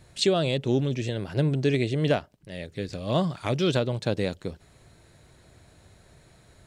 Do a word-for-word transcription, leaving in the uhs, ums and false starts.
시황에 도움을 주시는 많은 분들이 계십니다. 네, 그래서 아주자동차 대학교